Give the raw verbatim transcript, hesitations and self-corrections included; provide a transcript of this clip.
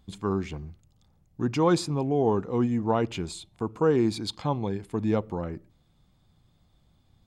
Version. Rejoice in the Lord, O ye righteous, for praise is comely for the upright.